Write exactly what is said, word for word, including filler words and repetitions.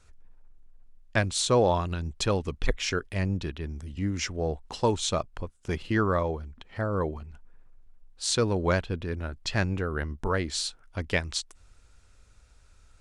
And so on until the picture ended in the usual close-up of the hero and heroine, silhouetted in a tender embrace against